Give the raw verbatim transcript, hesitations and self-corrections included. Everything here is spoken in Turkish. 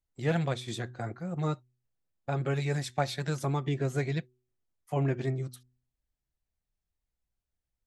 Yarın başlayacak kanka ama ben böyle yarış başladığı zaman bir gaza gelip Formula birin YouTube